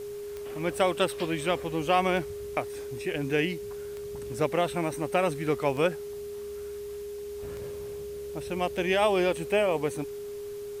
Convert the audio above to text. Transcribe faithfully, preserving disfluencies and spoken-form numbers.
A my cały czas podążamy, gdzie N D I zaprasza nas na taras widokowy. Nasze materiały, znaczy te obecne